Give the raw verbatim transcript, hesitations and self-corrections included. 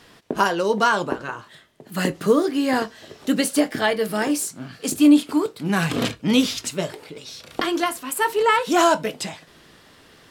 Hallo, Barbara. Walpurgia, du bist ja kreideweiß. Ist dir nicht gut? Nein, nicht wirklich. Ein Glas Wasser vielleicht? Ja, bitte.